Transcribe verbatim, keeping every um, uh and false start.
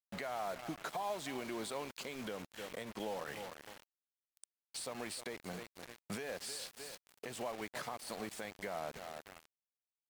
God who calls you into his own kingdom and glory. Summary statement. This is why we constantly thank God.